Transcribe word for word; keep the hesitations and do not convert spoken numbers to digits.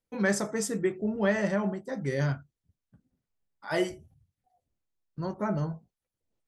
começa a perceber como é realmente a guerra. Aí, não tá não.